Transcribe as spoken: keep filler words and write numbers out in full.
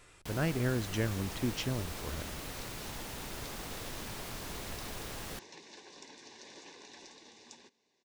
The night air is generally too chilling for it.